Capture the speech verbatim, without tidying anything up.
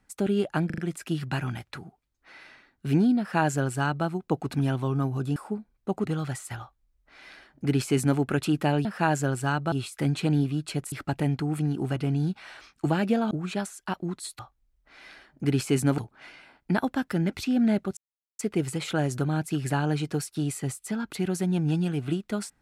historii anglických baronetů. V ní nacházel zábavu, pokud měl volnou hodinku, pokud bylo veselo. Když si znovu pročítal, nacházel zábavu, již stenčený výčet svých patentů v ní uvedený, uváděla úžas a úcto. Když si znovu, naopak nepříjemné pocity vzešlé z domácích záležitostí se zcela přirozeně měnily v lítost